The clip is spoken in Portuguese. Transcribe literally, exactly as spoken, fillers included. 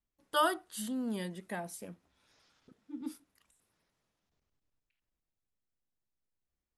todinha de Cássia.